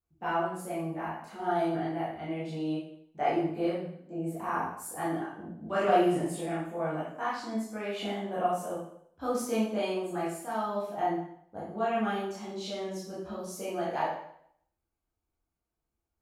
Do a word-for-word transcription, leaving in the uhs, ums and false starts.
balancing that time and that energy that you give these apps. And what do I use Instagram for? Like fashion inspiration, but also posting things myself, and like what are my intentions with posting? Like I